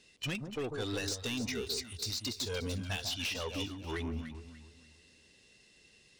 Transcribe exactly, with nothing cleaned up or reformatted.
To make poker less dangerous, it is determined that he shall be ring.